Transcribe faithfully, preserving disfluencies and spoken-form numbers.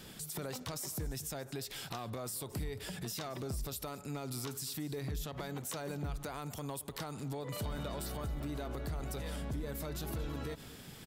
Vielleicht passt es dir nicht zeitlich, aber ist okay, ich habe es verstanden. Also sitz ich wieder hier, schreib eine Zeile nach der anderen. Aus Bekannten wurden Freunde, aus Freunden wieder Bekannte. Wie ein falscher Film, in dem